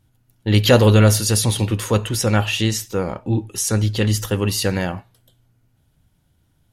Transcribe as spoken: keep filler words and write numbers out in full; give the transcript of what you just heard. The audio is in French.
Les cadres de l'association sont toutefois tous anarchistes ou syndicalistes révolutionnaires.